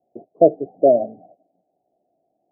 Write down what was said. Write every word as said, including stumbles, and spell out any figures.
this precious stone.